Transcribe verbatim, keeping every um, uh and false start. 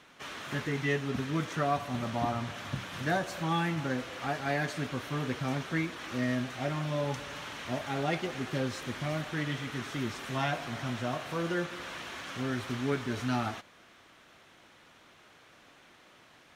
that they did with the wood trough on the bottom. That's fine, but I, I actually prefer the concrete, and I don't know, I, I like it because the concrete, as you can see, is flat and comes out further, whereas the wood does not.